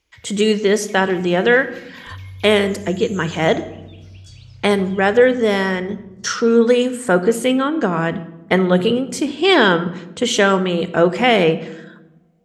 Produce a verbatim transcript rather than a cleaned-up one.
to do this, that, or the other, and I get in my head. And rather than truly focusing on God and looking to Him to show me, okay,